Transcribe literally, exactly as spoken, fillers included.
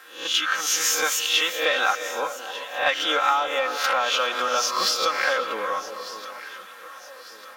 Ŝi konsistas ĉefe el akvo, el kiu aliaj nutraĵoj donas guston kaj odoron.